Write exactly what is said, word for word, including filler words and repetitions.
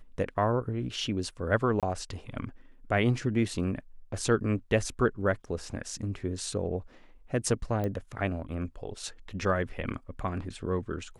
that already she was forever lost to him by introducing a certain desperate recklessness into his soul, had supplied the final impulse to drive him upon his rover's